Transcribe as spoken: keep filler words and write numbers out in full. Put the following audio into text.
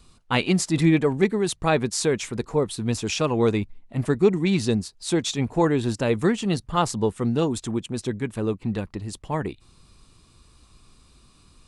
I instituted a rigorous private search for the corpse of Mister Shuttleworthy, and for good reasons searched in quarters as divergent as possible from those to which Mister Goodfellow conducted his party.